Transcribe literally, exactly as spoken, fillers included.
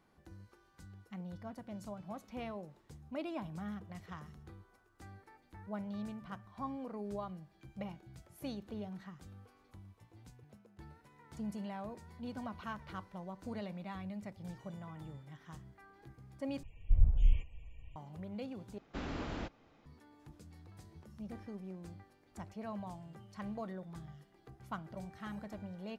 อันนี้ก็จะเป็นโซนโฮสเทลไม่ได้ใหญ่มากนะคะวันนี้มินพักห้องรวมแบบสี่เตียงค่ะจริงๆแล้วนี่ต้องมาพากทับเพราะว่าพูดอะไรไม่ได้เนื่องจากยังมีคนนอนอยู่นะคะจะมีสองมินได้อยู่เตียงนี่ก็คือวิวจากที่เรามองชั้นบนลงมาฝั่งตรงข้ามก็จะมีเลข